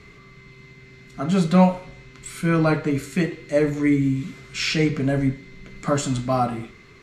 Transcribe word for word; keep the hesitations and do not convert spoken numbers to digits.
I just don't feel like they fit every shape and every person's body.